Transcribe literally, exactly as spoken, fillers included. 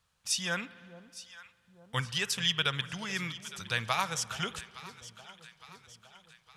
und dir zuliebe, damit du eben dein wahres Glück